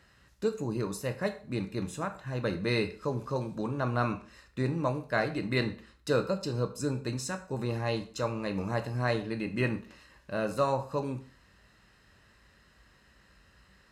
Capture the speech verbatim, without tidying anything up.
Tước phù hiệu xe khách biển kiểm soát hai bảy B không không bốn năm năm tuyến Móng Cái Điện Biên chở các trường hợp dương tính SARS-xê o vê hai trong ngày hai tháng hai lên Điện Biên à, do không